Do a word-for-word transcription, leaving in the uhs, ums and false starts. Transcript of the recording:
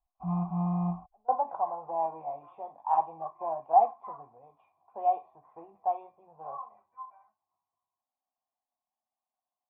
Another common variation, adding a third leg to the ridge, creates a three-phase inverted.